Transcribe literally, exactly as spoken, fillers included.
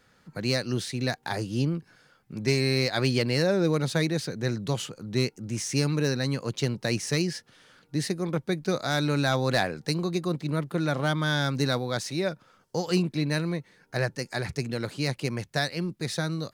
María Lucila Aguín, de Avellaneda, de Buenos Aires, del dos de diciembre del año ochenta y seis. Dice con respecto a lo laboral: ¿tengo que continuar con la rama de la abogacía o inclinarme a, la te- a las tecnologías que me están empezando